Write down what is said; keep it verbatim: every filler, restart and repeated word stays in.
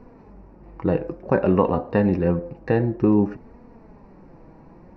like quite a lot lah, ten, eleven, ten to